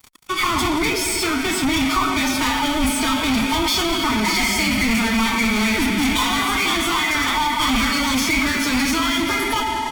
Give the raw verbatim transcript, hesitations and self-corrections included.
How to resurface repurpose that old stuff into functional parts. Just say things I might be like. All the designers often very little secrets and design.